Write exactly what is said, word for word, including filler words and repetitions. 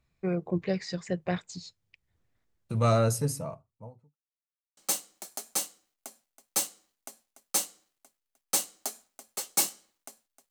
euh, complexe sur cette partie. Bah, c'est ça. Bon.